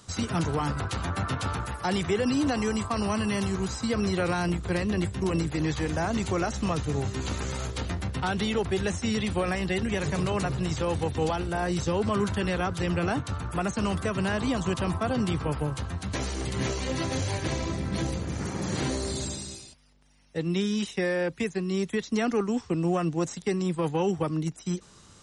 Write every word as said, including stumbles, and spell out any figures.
sy androany. Any ivelany naneho ny fanohanany any Rosia amin'ny rarahan'ny Ukraine ny filohan'ny Venezuela Nicolas Maduro. Andry Robella sy Rivolin indray no iaraka aminao anatin'izao vaovao alina izao malolotra ny arabo izay mirahalahy manasanao am-pitiavana ary anjoatra amin'ny farany ny vaovao. Ny pejany toetry ny andro aloha no anomboantsika ny vaovao amin'ity